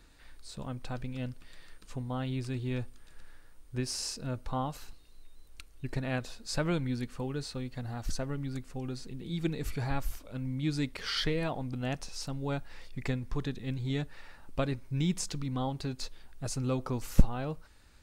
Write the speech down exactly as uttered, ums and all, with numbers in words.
So I'm typing in for my user here this uh, path. You can add several music folders, so you can have several music folders, and even if you have a music share on the net somewhere, you can put it in here, but it needs to be mounted as a local file.